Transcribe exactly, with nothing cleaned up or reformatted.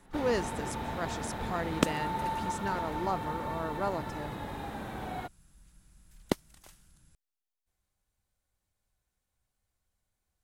Who is this precious party, then, if he's not a lover or a relative?